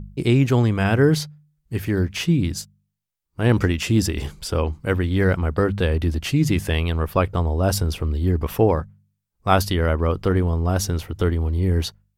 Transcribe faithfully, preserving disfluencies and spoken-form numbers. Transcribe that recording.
age only matters if you're cheese. I am pretty cheesy, so every year at my birthday I do the cheesy thing and reflect on the lessons from the year before. Last year I wrote thirty-one lessons for thirty-one years,